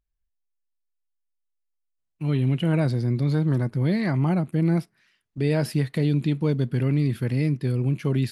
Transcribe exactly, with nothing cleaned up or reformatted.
Oye, muchas gracias. Entonces, mira, te voy a llamar apenas vea si es que hay un tipo de pepperoni diferente o algún chorizo.